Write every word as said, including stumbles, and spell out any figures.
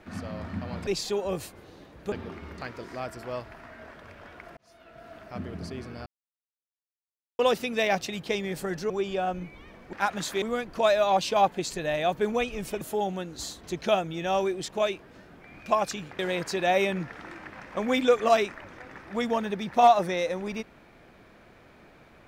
So I want this sort of thank the lads as well. Happy with the season now. Well, I think they actually came in for a draw. We um, atmosphere. We weren't quite at our sharpest today. I've been waiting for the performance to come. You know, it was quite party here today, and and we looked like we wanted to be part of it, and we did.